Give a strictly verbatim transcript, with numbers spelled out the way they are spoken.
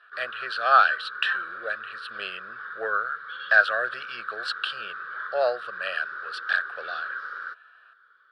And his eyes, too, and his mien were, as are the eagle's, keen. All the man was aquiline.